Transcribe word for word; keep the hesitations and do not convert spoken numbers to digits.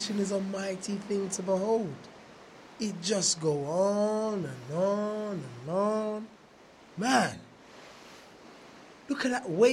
is a mighty thing to behold. It just go on and on and on. Man, look at that way.